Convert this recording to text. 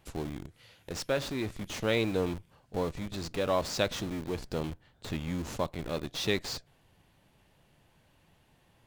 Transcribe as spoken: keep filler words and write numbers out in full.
for you, especially if you train them or if you just get off sexually with them to you fucking other chicks.